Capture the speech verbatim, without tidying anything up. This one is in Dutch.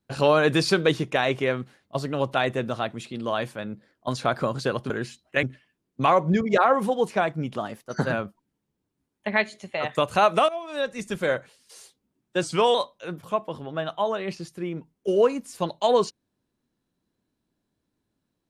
gewoon, het is een beetje kijken. Als ik nog wat tijd heb, dan ga ik misschien live. En anders ga ik gewoon gezellig doen. Dus denk, maar op nieuwjaar bijvoorbeeld ga ik niet live. Dat, uh, dan gaat je te ver. Dat, dat, gaat, dat, dat is te ver. Dat is wel uh, grappig, want mijn allereerste stream ooit van alles